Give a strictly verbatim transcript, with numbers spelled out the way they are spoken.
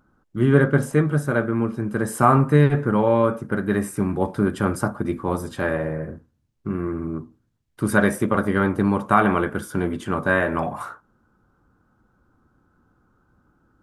Vivere per sempre sarebbe molto interessante, però ti perderesti un botto, cioè un sacco di cose, cioè mm, tu saresti praticamente immortale, ma le persone vicino a te no.